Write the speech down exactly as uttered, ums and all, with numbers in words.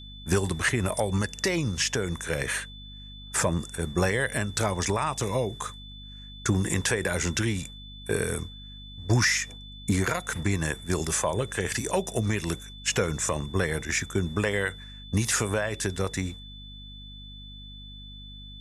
wilde beginnen al meteen steun kreeg van uh, Blair. En trouwens later ook, toen in tweeduizend drie uh, Bush Irak binnen wilde vallen, kreeg hij ook onmiddellijk steun van Blair. Dus je kunt Blair niet verwijten dat hij